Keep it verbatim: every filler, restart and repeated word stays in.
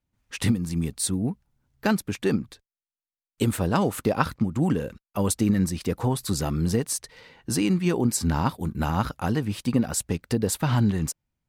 Stimmen Sie mir zu? Ganz bestimmt. Im Verlauf der acht Module, aus denen sich der Kurs zusammensetzt, sehen wir uns nach und nach alle wichtigen Aspekte des Verhandelns